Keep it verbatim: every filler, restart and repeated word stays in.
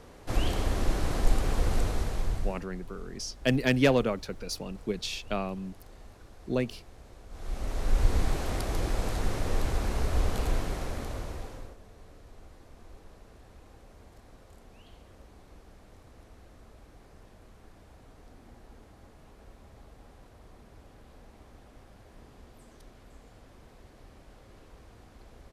Wandering the breweries. And and Yellow Dog took this one, which, um, like...